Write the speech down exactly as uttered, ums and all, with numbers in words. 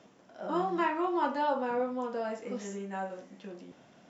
oh my role model my role model is Angelina-Jolie